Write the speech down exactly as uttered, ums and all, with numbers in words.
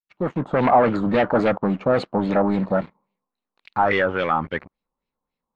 Som Alex, ďakujem za tvoj čas, pozdravujem ťa. A ja želám pekne.